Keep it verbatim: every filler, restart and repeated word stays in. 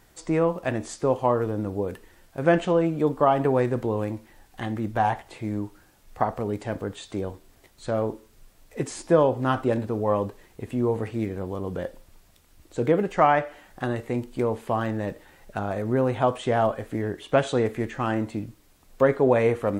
steel, and it's still harder than the wood. Eventually, you'll grind away the bluing and be back to properly tempered steel. So it's still not the end of the world if you overheat it a little bit. So give it a try, and I think you'll find that uh, it really helps you out, if you're, especially if you're trying to break away from